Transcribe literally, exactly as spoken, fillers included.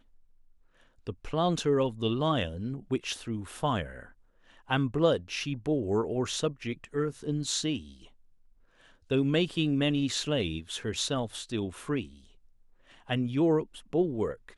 The planter of the lion, which through fire and blood she bore o'er subject earth and sea, though making many slaves herself still free, and Europe's bulwark